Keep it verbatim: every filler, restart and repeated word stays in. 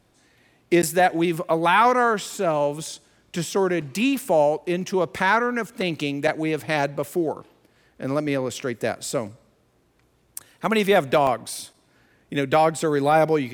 is that we've allowed ourselves to sort of default into a pattern of thinking that we have had before. And let me illustrate that. So, how many of you have dogs? You know, dogs are reliable. You,